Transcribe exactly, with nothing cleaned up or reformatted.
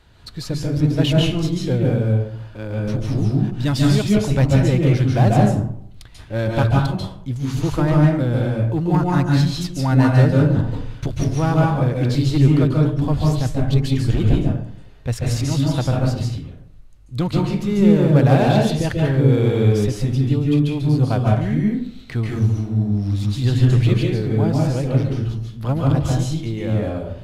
Est-ce que ça peut vous être vachement utile euh, euh, pour vous? Bien sûr, c'est compatible avec les jeux de base. Euh, par contre, il vous faut quand même euh, au moins un kit ou un add-on pour pouvoir euh, utiliser le code propre SnapObjects to Grid, parce que sinon ce ne sera pas possible. Donc écoutez, euh, voilà, j'espère que cette vidéo tuto vous aura plu, que vous, vous utiliserez cet objet, parce que moi c'est vrai que je le trouve vraiment pratique et euh,